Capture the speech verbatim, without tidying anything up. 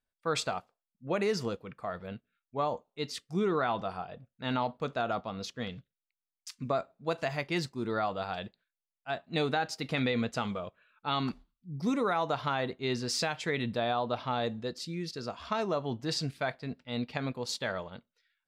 First off, what is liquid carbon? Well, it's glutaraldehyde, and I'll put that up on the screen. But what the heck is glutaraldehyde? Uh, no, that's Dikembe Mutombo. Um, glutaraldehyde is a saturated dialdehyde that's used as a high-level disinfectant and chemical sterilant.